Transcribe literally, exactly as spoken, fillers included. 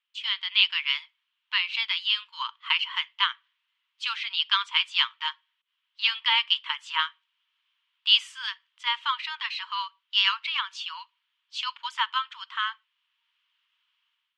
劝的那个人本身的因果还是很大，就是你刚才讲的，应该给他加。第四，在放生的时候也要这样求，求菩萨帮助他。